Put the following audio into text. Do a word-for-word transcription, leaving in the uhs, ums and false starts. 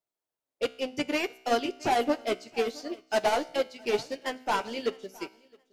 It integrates early childhood education, adult education, and family literacy.